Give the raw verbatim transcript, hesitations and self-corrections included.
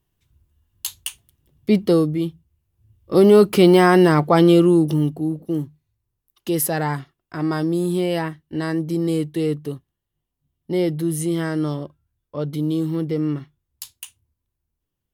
Peter Obi, onye okenye a na-akwanyere ùgwù nke ukwuu, kesara amamihe ya na ndị na-eto eto, na-eduzi ha n'ọdịnihu dị mma.